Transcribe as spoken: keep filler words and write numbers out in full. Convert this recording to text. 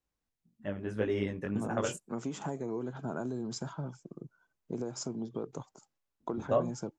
يعني بالنسبة لإيه أنت ما المساحة بس؟ مش ما فيش حاجة بيقول لك احنا هنقلل المساحة ف- ايه اللي هيحصل بالنسبة للضغط؟ كل حاجة بالظبط. ليها سبب.